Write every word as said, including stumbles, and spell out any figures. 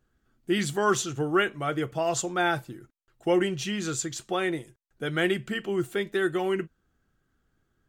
These verses were written by the Apostle Matthew, quoting Jesus explaining that many people who think they are going to